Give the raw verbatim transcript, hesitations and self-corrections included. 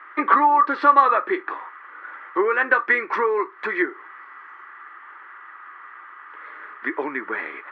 Cruel to some other people, who will end up being cruel to you. The only way